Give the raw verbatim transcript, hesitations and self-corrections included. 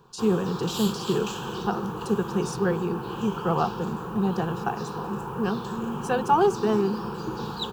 too, in addition to um, to the place where you, you grow up and, and identify as home, you know? So it's always been